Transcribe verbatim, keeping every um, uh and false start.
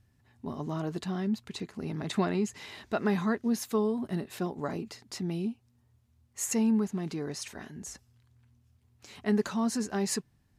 Well, a lot of the times, particularly in my twenties, but my heart was full and it felt right to me. Same with my dearest friends. And the causes I support